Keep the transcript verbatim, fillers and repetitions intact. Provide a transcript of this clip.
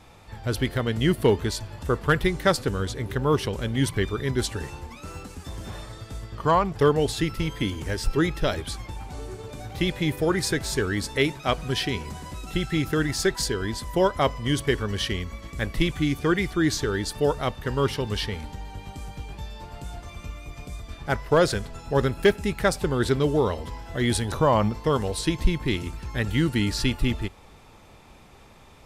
has become a new focus for printing customers in commercial and newspaper industry. Cron Thermal C T P has three types: T P forty-six series eight up machine, T P thirty-six series four up newspaper machine, and T P thirty-three series four up commercial machine. At present, more than fifty customers in the world are using Cron Thermal C T P and U V C T P.